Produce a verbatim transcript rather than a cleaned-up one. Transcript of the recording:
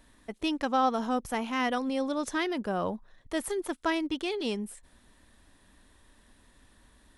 But think of all the hopes I had only a little time ago. The sense of fine beginnings.